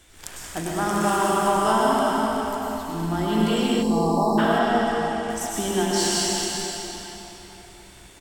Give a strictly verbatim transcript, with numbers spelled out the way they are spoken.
Adamang mahindi, spinach.